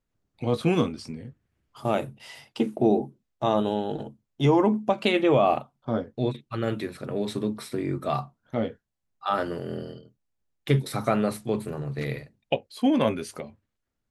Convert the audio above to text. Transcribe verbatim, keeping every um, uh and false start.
あ、そうなんですね。はい。結構、あの、ヨーロッパ系では、はい。お、あなんていうんですかね、オーソドックスというか、はい。あの、結構盛んなスポーツなので、あ、そうなんですか。